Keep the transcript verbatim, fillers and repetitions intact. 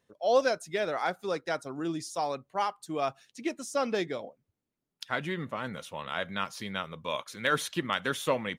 All of that together, I feel like that's a really solid prop to uh to get the Sunday going. How'd you even find this one? I have not seen that in the books. And there's keep in mind, there's so many